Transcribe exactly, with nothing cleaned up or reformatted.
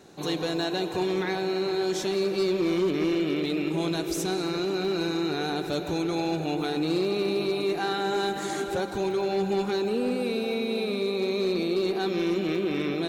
طبن لكم عن شيء منه نفسا فكلوه هنيئا فكلوه هنيئا